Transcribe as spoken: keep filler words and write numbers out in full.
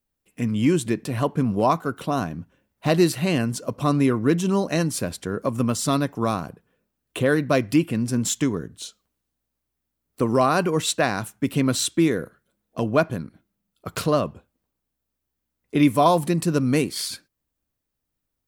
and used it to help him walk or climb, had his hands upon the original ancestor of the Masonic rod, carried by deacons and stewards. The rod or staff became a spear, a weapon, a club. It evolved into the mace.